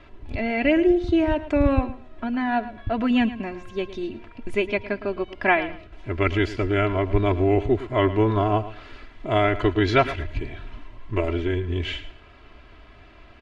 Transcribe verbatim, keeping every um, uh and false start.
Релігія to ona obojętna z jakiej, z jakiego kraju. Ja bardziej stawiałem albo na Włochów, albo na a, kogoś z Afryki, bardziej niż